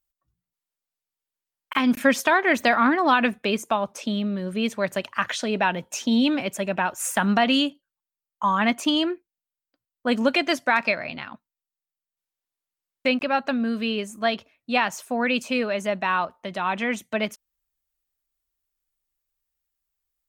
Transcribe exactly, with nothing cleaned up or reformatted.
And for starters, there aren't a lot of baseball team movies where it's like actually about a team. It's like about somebody on a team. Like, look at this bracket right now. Think about the movies. Like, yes, forty-two is about the Dodgers, but it's